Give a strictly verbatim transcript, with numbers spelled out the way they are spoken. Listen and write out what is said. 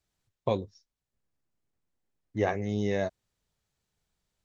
خالص يعني.